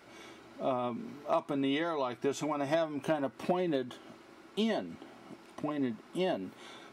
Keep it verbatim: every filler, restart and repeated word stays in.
um, up in the air like this. I want to have them kind of pointed in, pointed in.